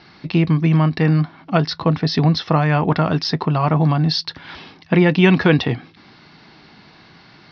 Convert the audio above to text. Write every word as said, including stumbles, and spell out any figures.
geben, wie man denn als konfessionsfreier oder als säkularer Humanist reagieren könnte.